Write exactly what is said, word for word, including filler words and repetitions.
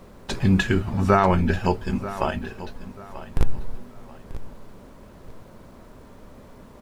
into vowing to help him find it.